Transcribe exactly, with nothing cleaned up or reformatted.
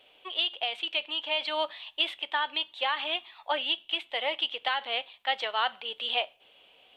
एक ऐसी टेक्निक है जो इस किताब में क्या है और ये किस तरह की किताब है का जवाब देती है।